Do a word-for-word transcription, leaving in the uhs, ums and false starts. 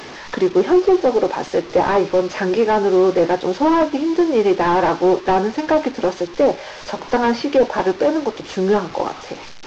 그리고 현실적으로 봤을 때 아 이건 장기간으로 내가 좀 소화하기 힘든 일이다 라고 라는 생각이 들었을 때 적당한 시기에 발을 빼는 것도 중요한 것 같아.